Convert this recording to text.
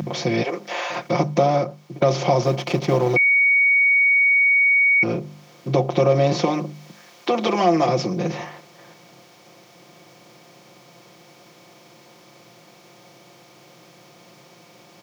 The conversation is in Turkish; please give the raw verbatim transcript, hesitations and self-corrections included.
çok severim. Ve hatta biraz fazla tüketiyor olabilirim. Doktora Manson durdurman lazım dedi.